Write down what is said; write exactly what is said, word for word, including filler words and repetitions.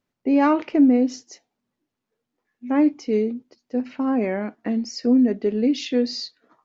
The alchemist lighted the fire, and soon a delicious